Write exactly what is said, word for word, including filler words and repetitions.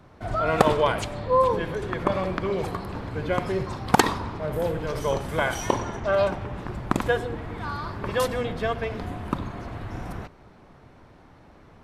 I don't know why. If, if I don't do the jumping, my ball will just go flat. Uh, it doesn't, you don't do any jumping.